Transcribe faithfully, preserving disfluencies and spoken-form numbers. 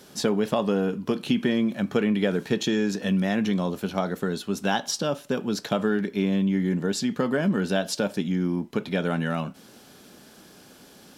So with all the bookkeeping and putting together pitches and managing all the photographers, was that stuff that was covered in your university program, or is that stuff that you put together on your own?